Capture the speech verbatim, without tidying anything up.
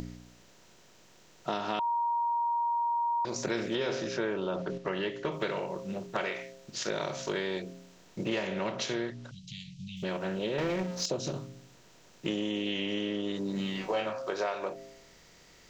Ajá, esos tres días hice el, el proyecto, pero no paré. O sea, fue día y noche, me bañé, y bueno, pues ya lo,